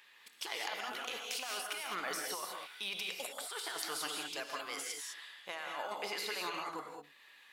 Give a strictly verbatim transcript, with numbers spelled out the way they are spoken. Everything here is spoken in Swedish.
Även om det äcklar och skrämmer så är det också känslor som kittlar på något vis. Så länge man har på